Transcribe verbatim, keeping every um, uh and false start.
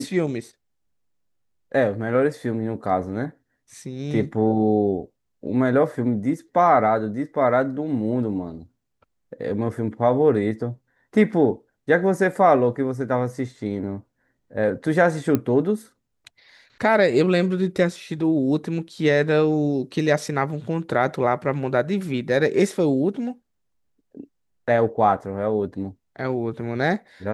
filmes. É, os melhores filmes no caso, né? Sim. Tipo, o melhor filme disparado, disparado do mundo, mano. É o meu filme favorito. Tipo, já que você falou que você tava assistindo, é, tu já assistiu todos? Cara, eu lembro de ter assistido o último, que era o que ele assinava um contrato lá pra mudar de vida. Era, esse foi o último? É o quatro, é o último. É o último, né? Já